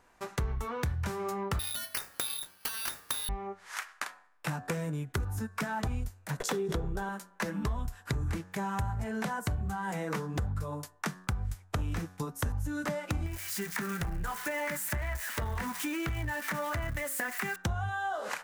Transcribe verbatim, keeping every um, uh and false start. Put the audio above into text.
壁にぶつかり立ち止まっても振り返らず前を向こう。一歩ずつでいい自分のペースで大きな声で叫ぼう。